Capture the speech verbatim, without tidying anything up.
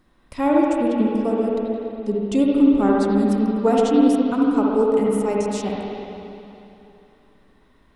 Carriage which included the two compartments in question was uncoupled and side-checked.